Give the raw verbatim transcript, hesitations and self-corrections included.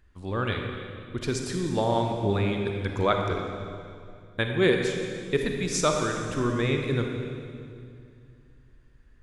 of learning, which has too long lain neglected, and which, if it be suffered to remain in a